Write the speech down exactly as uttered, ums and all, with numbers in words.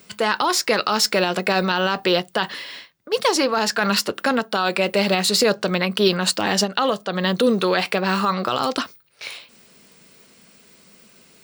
lähteä askel askeleelta käymään läpi, että mitä siinä vaiheessa kannattaa oikein tehdä, jos se sijoittaminen kiinnostaa ja sen aloittaminen tuntuu ehkä vähän hankalalta?